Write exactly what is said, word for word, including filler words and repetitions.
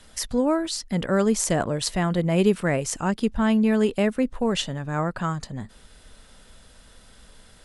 Explorers and early settlers found a native race occupying nearly every portion of our continent.